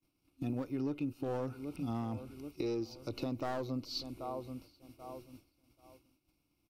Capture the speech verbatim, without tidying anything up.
And what you're looking for um, is a ten thousandths